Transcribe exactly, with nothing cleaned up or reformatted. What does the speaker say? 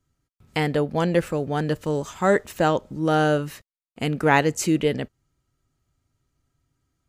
and a wonderful, wonderful, heartfelt love and gratitude and